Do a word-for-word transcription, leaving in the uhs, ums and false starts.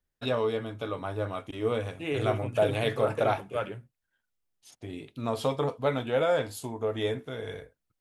Ya obviamente lo más llamativo es, Sí, es es la lo, montaña, es el lo contraste. contrario. Sí, nosotros, bueno, yo era del suroriente de,